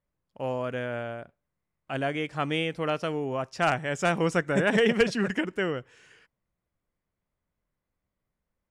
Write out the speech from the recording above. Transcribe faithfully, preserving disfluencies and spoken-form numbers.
और अलग एक हमें थोड़ा सा वो अच्छा ऐसा हो सकता है कहीं पे शूट करते हुए।